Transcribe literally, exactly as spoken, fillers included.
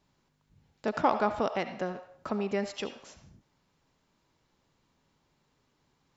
The crowd guffawed at the comedian's jokes